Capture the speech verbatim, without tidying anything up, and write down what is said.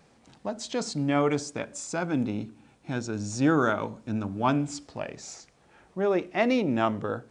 Let's just notice that seventy has a zero in the ones place. Really, any number